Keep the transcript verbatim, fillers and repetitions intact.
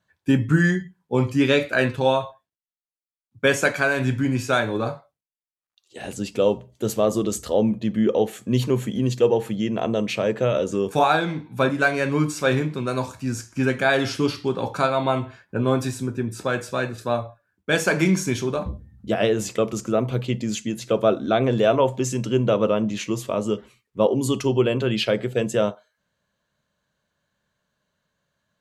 Debüt und direkt ein Tor. Besser kann ein Debüt nicht sein, oder? Ja, also ich glaube, das war so das Traumdebüt, auch nicht nur für ihn, ich glaube auch für jeden anderen Schalker. Also vor allem, weil die lagen ja null zwei hinten und dann noch dieses, dieser geile Schlussspurt, auch Karaman, der neunzigste mit dem zwei zwei, das war, besser ging's nicht, oder? Ja, also ich glaube, das Gesamtpaket dieses Spiels, ich glaube, war lange Leerlauf bisschen drin, da war dann die Schlussphase, war umso turbulenter, die Schalke-Fans ja